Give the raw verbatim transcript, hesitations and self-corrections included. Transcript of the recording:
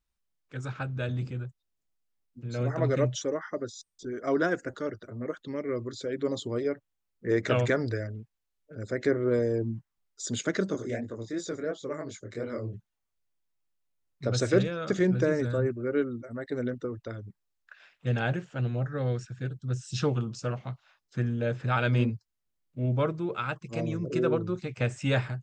كذا حد قال لي كده، اللي هو انت بصراحة ما ممكن. جربتش صراحة، بس أو لا افتكرت أنا رحت مرة بورسعيد وأنا صغير. آه، كانت اه. جامدة يعني. أنا فاكر. آه، بس مش فاكر تف... يعني تفاصيل السفرية بصراحة مش فاكرها أوي. طب بس سافرت هي فين تاني لذيذة يعني. طيب غير الأماكن اللي أنت قلتها دي؟ يعني عارف انا مرة سافرت بس شغل بصراحة، في ال- في مم. العلمين. وبرضو قعدت كام اه. يوم كده أوه. برضو ك- كسياحة.